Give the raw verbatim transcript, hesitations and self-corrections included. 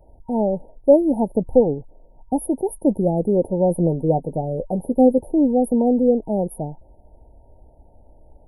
Oh, there you have the pull. I suggested the idea to Rosamond the other day, and she gave a true Rosamundian answer.